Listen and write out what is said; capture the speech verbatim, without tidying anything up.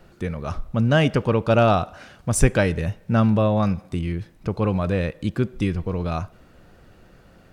っていうのが、まあ、ないところから、まあ、世界でナンバーワンっていうところまで行くっていうところが